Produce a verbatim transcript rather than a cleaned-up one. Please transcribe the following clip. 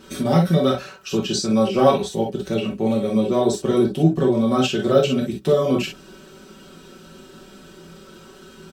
naknada, što će se nažalost, opet kažem, ponavljam, nažalost preliti upravo na naše građane i to je ono